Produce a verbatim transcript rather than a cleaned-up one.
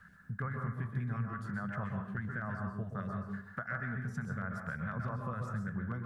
Going from fifteen hundred to now charging three thousand, four thousand, but adding a percent of ad spend. That was our first thing that we went